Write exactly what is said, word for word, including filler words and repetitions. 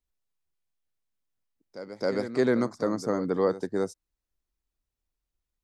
طب طب احكي لي احكي لي نكتة نكتة مثلا مثلا دلوقتي كده. دلوقتي كده.